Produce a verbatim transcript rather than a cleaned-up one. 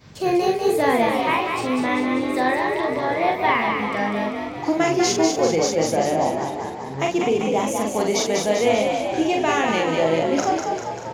که نمیذاره هرچی من میذارم دوباره برمیداره. کمکش کن خودش بذاره مامان. اگه بری دست خودش بذاره دیگه بر نمیداره. میخواد